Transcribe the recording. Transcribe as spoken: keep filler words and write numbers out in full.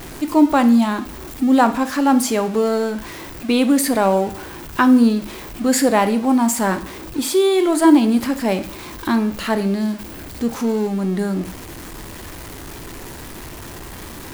बे कम्पानिया मुलाम्फा खालामसेयावबो बे बोसोराव आंनि बोसोरारि ब'नासआ इसेल' जानायनि थाखाय आं थारैनो दुखु मोनदों।